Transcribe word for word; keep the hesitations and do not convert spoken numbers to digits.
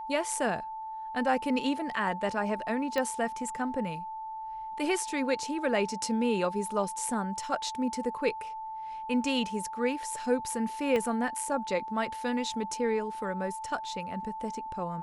Yes, sir. And I can even add that I have only just left his company. The history which he related to me of his lost son touched me to the quick. Indeed, his griefs, hopes, and fears on that subject might furnish material for a most touching and pathetic poem.